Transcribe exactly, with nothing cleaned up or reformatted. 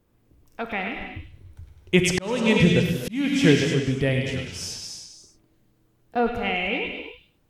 Okay. It's going into the future that would be dangerous. Okay.